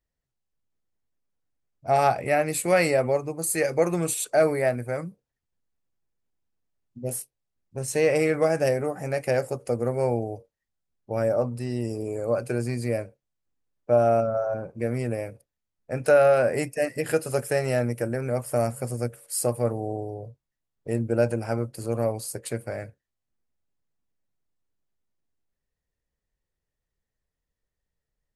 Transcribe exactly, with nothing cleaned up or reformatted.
اه يعني شوية برضو، بس برضو مش قوي يعني، فاهم. بس بس هي هي الواحد هيروح هناك هياخد تجربة و... وهيقضي وقت لذيذ يعني، فجميلة يعني. انت ايه تاني، ايه خططك تاني يعني؟ كلمني اكتر عن خططك في السفر، و ايه البلاد اللي حابب تزورها واستكشفها يعني.